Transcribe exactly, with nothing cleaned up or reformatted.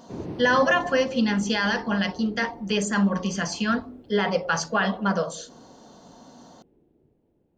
La obra fue financiada con la quinta desamortización, la de Pascual Madoz.